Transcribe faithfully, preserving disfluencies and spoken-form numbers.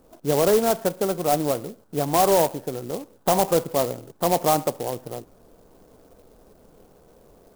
ఎవరైనా చర్చలకు రాని వాళ్ళు ఎంఆర్ఓ ఆఫీసులలో తమ ప్రతిపాదనలు, తమ ప్రాంతపు అవసరాలు